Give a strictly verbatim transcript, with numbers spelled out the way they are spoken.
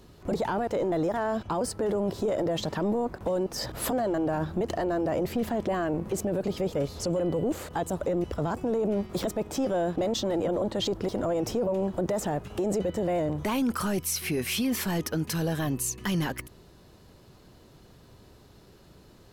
Und ich arbeite in der Lehrerausbildung hier in der Stadt Hamburg und voneinander, miteinander, in Vielfalt lernen, ist mir wirklich wichtig. Sowohl im Beruf als auch im privaten Leben. Ich respektiere Menschen in ihren unterschiedlichen Orientierungen und deshalb gehen Sie bitte wählen. Dein Kreuz für Vielfalt und Toleranz. Eine Aktion.